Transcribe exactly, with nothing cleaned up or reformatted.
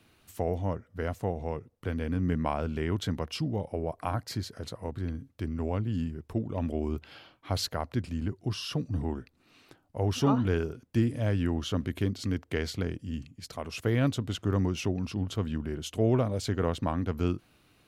forhold, vejrforhold, blandt andet med meget lave temperaturer over Arktis, altså oppe i det nordlige polområde, har skabt et lille ozonhul. Og ozonlaget, det er jo som bekendt sådan et gaslag i, i stratosfæren, som beskytter mod solens ultraviolette stråler. Der er sikkert også mange, der ved,